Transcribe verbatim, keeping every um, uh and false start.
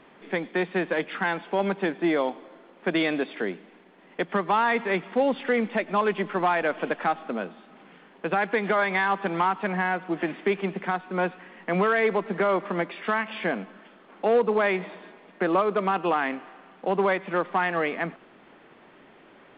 We think this is a transformative deal for the industry. It provides a full-stream technology provider for the customers. As I've been going out, and Martin has, we've been speaking to customers, and we're able to go from extraction all the way below the mud line, all the way to the refinery, and